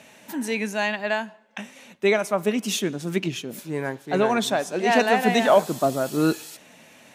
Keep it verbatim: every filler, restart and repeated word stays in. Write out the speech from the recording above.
Säge sein, Alter. Digga, das war richtig schön, das war wirklich schön. Vielen Dank, vielen Also ohne Scheiß, also ja, ich hätte für dich ja. auch gebuzzert.